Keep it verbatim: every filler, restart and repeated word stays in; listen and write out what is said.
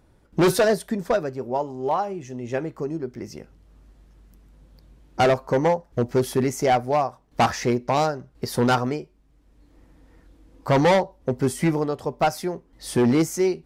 Ne serait-ce qu'une fois, elle va dire « Wallahi, je n'ai jamais connu le plaisir ». Alors comment on peut se laisser avoir par Shaitan et son armée? Comment on peut suivre notre passion, se laisser